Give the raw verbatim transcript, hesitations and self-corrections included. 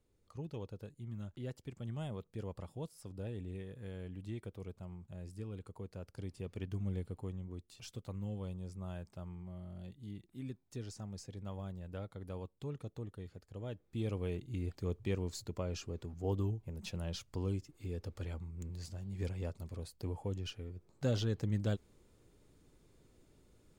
Круто вот это именно. Я теперь понимаю вот первопроходцев, да, или э, людей, которые там э, сделали какое-то открытие, придумали какое-нибудь что-то новое, не знаю, там, э, и, или те же самые соревнования, да, когда вот только-только их открывают первые, и ты вот первый вступаешь в эту воду и начинаешь плыть, и это прям, не знаю, невероятно просто. Ты выходишь, и даже эта медаль.